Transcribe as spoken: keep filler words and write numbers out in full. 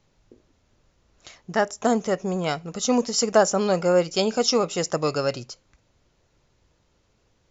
да отстань ты от меня ну почему ты всегда со мной говорить я не хочу вообще с тобой говорить